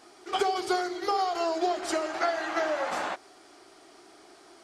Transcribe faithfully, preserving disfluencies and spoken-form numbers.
Doesn't matter what your name is.